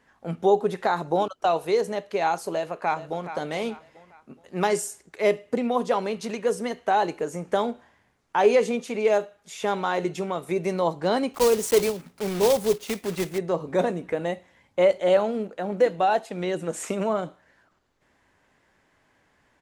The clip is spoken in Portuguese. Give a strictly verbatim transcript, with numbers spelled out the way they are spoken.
Um pouco de carbono, talvez, né? Porque aço leva carbono também, mas é primordialmente de ligas metálicas. Então, aí a gente iria chamar ele de uma vida inorgânica ou ele seria um, um novo tipo de vida orgânica, né? É, é um, é um debate mesmo, assim, uma,